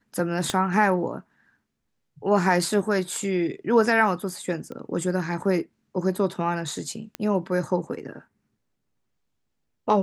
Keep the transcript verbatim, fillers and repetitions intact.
怎么伤害我，我还是会去。如果再让我做次选择，我觉得还会我会做同样的事情，因为我不会后悔的。哦，